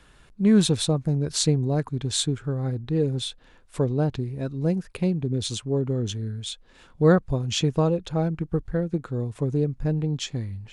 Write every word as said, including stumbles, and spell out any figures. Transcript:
News of something that seemed likely to suit her ideas for Letty at length came to Missus Wardour's ears, whereupon she thought it time to prepare the girl for the impending change.